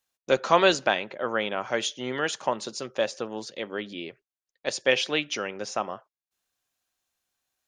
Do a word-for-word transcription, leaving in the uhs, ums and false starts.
The Commerzbank Arena hosts numerous concerts and festivals every year, especially during the summer.